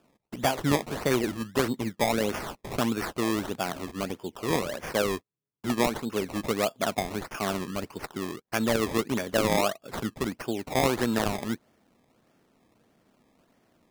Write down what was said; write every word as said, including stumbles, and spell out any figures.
that's not to say that he doesn't embellish some of the stories about his medical career. So he writes in great detail about his time at medical school, and there is, you know, there are some pretty cool stories in there.